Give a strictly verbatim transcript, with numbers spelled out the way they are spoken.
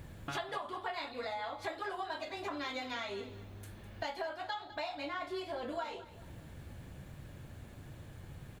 ฉันดูทุกแผนกอยู่แล้วฉันก็รู้ว่ามาร์เก็ตติ้งทำงานยังไงแต่เธอก็ต้องเป๊ะในหน้าที่เธอด้วย